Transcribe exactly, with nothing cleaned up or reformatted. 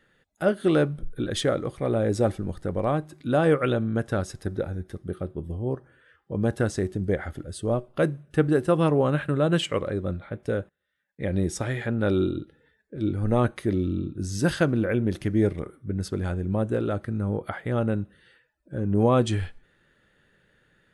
أغلب الأشياء الأخرى لا يزال في المختبرات، لا يعلم متى ستبدأ هذه التطبيقات بالظهور ومتى سيتم بيعها في الأسواق. قد تبدأ تظهر ونحن لا نشعر أيضا، حتى يعني صحيح أن ال هناك الزخم العلمي الكبير بالنسبة لهذه المادة، لكنه أحيانا نواجه